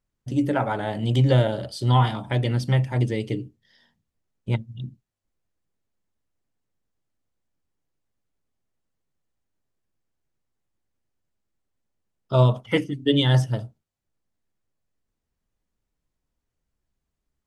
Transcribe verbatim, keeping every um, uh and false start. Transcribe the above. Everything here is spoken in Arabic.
تيجي تلعب على نجيلة صناعي او حاجة. انا سمعت حاجة زي كده يعني. اه، بتحس الدنيا اسهل.